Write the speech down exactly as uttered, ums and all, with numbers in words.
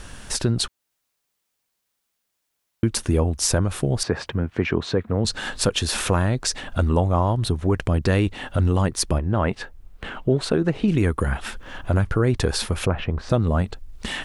distance to the old semaphore system of visual signals, such as flags and long arms of wood by day and lights by night, also the heliograph, an apparatus for flashing sunlight,